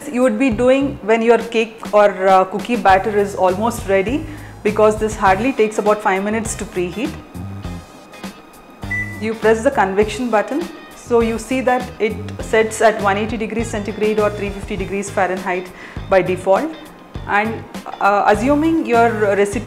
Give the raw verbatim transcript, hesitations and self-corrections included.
You would be doing when your cake or uh, cookie batter is almost ready, because this hardly takes about five minutes to preheat. You press the convection button, so you see that it sets at one hundred eighty degrees centigrade or three hundred fifty degrees Fahrenheit by default, and uh, assuming your recipe